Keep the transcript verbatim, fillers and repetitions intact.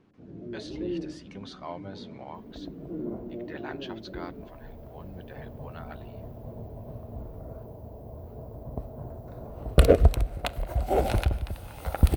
Östlich des Siedlungsraumes Morges liegt der Landschaftsgarten von Hellbrunn mit der Hellbrunner Allee.